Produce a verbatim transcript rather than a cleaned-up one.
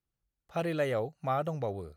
फारिलाइआव मा दंबावो?